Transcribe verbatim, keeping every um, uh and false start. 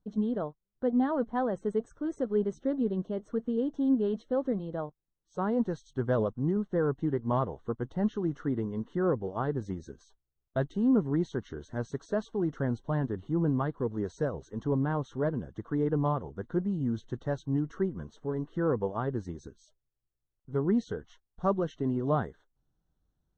needle. But now Apellis is exclusively distributing kits with the eighteen gauge filter needle. Scientists develop new therapeutic model for potentially treating incurable eye diseases. A team of researchers has successfully transplanted human microglia cells into a mouse retina to create a model that could be used to test new treatments for incurable eye diseases. The research, published in eLife,